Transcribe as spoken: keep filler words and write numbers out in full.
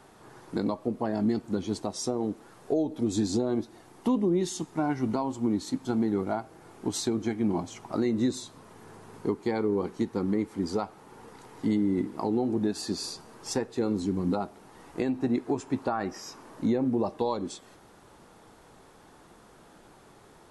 né, no acompanhamento da gestação, outros exames, tudo isso para ajudar os municípios a melhorar o seu diagnóstico. Além disso, eu quero aqui também frisar que ao longo desses sete anos de mandato, entre hospitais e ambulatórios,